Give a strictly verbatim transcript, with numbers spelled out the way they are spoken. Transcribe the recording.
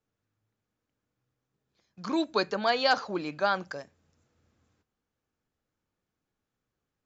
группа это моя хулиганка